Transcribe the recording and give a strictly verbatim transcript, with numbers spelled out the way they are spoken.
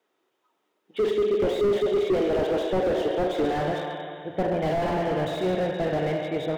Justificació suficient de les despeses subvencionades determinarà la minoració i reintegrament si és el